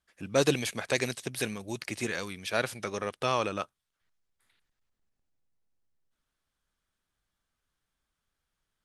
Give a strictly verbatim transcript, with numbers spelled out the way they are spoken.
البدل مش محتاج ان انت تبذل مجهود كتير قوي. مش عارف انت جربتها ولا لا.